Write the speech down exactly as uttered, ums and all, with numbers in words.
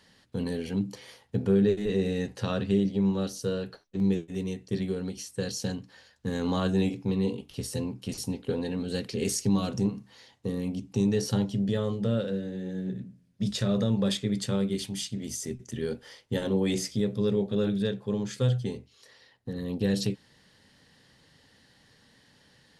öneririm. E, Böyle e, tarihe ilgin varsa, kadim medeniyetleri görmek istersen e, Mardin'e gitmeni kesin, kesinlikle öneririm. Özellikle eski Mardin e, gittiğinde sanki bir anda e, bir çağdan başka bir çağa geçmiş gibi hissettiriyor. Yani o eski yapıları o kadar güzel korumuşlar ki e, gerçekten